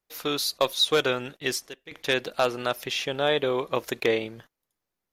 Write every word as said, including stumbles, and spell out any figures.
Adolphus of Sweden is depicted as an aficionado of the game.